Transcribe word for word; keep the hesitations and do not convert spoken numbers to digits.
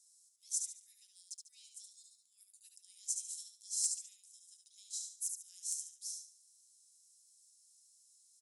Mister Briggerland breathed a little more quickly as he felt the strength of the patient's biceps.